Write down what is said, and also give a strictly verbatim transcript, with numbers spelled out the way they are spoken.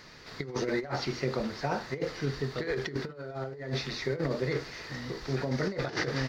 Ils vous regardez, si c'est comme ça, et tu, tu peux aller chercher un autre, vous comprenez, parce que